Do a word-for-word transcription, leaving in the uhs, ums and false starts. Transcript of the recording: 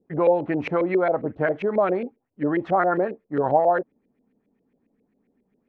Gold can show you how to protect your money, your retirement, your heart,